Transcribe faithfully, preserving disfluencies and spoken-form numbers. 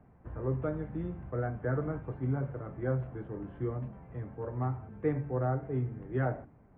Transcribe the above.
Salud Tañetí plantearon las posibles alternativas de solución en forma temporal e inmediata.